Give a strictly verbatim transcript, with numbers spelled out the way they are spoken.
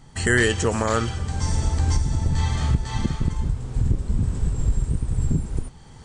Period, Jomon.